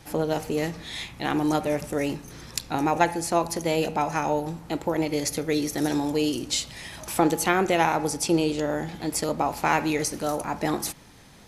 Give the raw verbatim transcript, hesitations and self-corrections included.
Philadelphia, and I'm a mother of three. Um, I would like to talk today about how important it is to raise the minimum wage. From the time that I was a teenager until about five years ago, I bounced